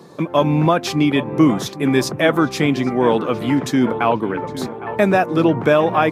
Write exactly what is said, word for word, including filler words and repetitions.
a much-needed boost in this ever-changing world of YouTube algorithms. And that little bell icon